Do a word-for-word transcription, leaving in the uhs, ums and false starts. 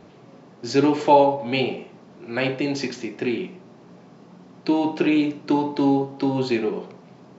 Zero four May nineteen sixty three two three two two two Zero